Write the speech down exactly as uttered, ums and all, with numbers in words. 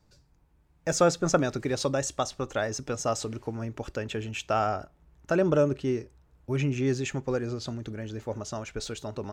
É só esse pensamento, eu queria só dar esse passo pra trás e pensar sobre como é importante a gente tá, tá lembrando que hoje em dia existe uma polarização muito grande da informação, as pessoas estão tomando